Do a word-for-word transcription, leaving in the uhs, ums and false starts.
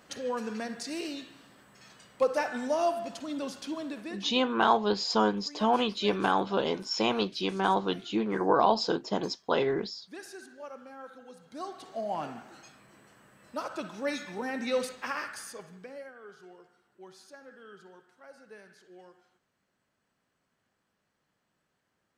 and the mentee, but that love between those two individuals. Giammalva's sons, Tony Giammalva and Sammy Giammalva Junior, were also tennis players. This is what America was built on. Not the great grandiose acts of mayors or, or senators or presidents or